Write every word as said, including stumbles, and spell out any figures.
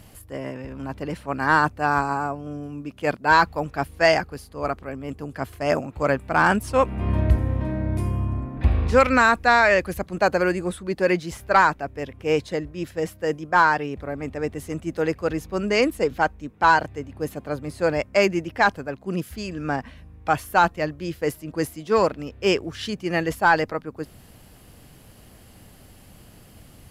ste una telefonata, un bicchier d'acqua, un caffè, a quest'ora probabilmente un caffè o ancora il pranzo. Giornata, eh, questa puntata ve lo dico subito è registrata perché c'è il Bifest di Bari, probabilmente avete sentito le corrispondenze, infatti parte di questa trasmissione è dedicata ad alcuni film passati al Bifest in questi giorni e usciti nelle sale proprio questi